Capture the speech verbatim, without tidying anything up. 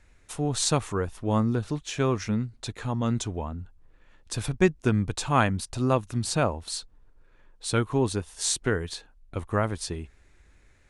For suffereth one little children to come unto one, to forbid them betimes to love themselves, so causeth spirit of gravity.